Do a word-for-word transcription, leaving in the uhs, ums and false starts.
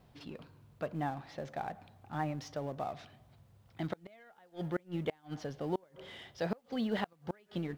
you. But no, says God, I am still above. And from there I will bring you down, says the Lord. So hopefully you have a break in your